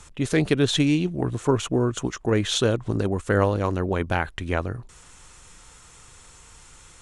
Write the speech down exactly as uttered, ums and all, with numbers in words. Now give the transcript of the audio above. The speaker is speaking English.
Do you think it is he? Were the first words which Grace said when they were fairly on their way back together.